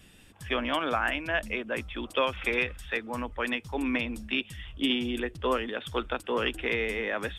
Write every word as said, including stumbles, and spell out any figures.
online e dai tutor che seguono poi nei commenti i lettori, gli ascoltatori che avessero